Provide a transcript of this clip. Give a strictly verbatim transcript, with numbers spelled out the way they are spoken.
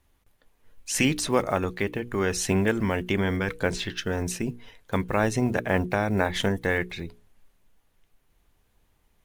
Seats were allocated to a single multi-member constituency comprising the entire National Territory.